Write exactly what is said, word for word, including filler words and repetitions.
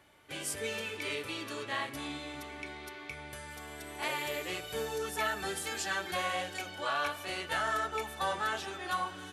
Biscuit et rideaux d'Annie. Elle épousa Monsieur Gimblette, coiffé d'un beau fromage blanc.